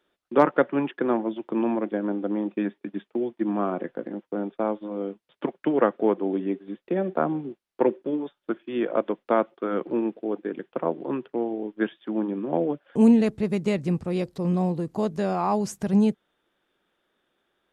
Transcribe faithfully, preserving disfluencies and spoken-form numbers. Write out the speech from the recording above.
Doar că atunci când am văzut că numărul de amendamente este destul de mare, care influențează structura codului existent, am propus să fie adoptat un cod electoral într-o versiune nouă. Unele prevederi din proiectul noului cod au stârnit